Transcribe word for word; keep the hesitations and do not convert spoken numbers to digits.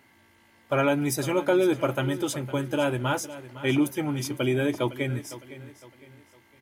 Para la administración local del departamento se encuentra, además, la Ilustre Municipalidad de Cauquenes.